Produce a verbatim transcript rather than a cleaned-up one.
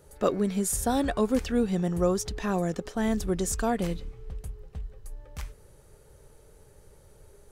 But when his son overthrew him and rose to power, the plans were discarded.